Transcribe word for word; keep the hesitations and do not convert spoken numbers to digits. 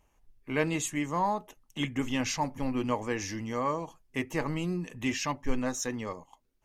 L'année suivante, il devient champion de Norvège junior et termine des championnats seniors.